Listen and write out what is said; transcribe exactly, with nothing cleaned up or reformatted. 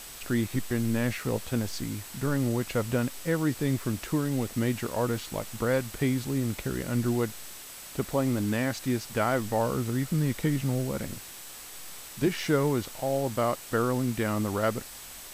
Street here in Nashville, Tennessee, during which I've done everything from touring with major artists like Brad Paisley and Carrie Underwood to playing the nastiest dive bars or even the occasional wedding. This show is all about barreling down the rabbit